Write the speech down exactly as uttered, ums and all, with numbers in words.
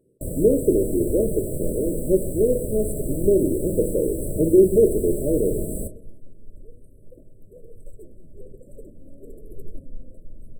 National Geographic Channel has broadcast many episodes under multiple titles.